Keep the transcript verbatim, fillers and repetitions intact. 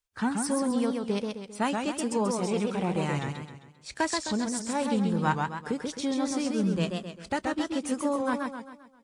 乾燥によって再結合されるからである。しかしこのスタイリングは空気中の水分で再び結合が